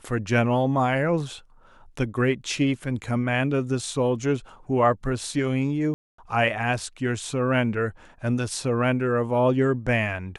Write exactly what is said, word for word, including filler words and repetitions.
For General Miles, the great chief in command of the soldiers who are pursuing you, I ask your surrender and the surrender of all your band.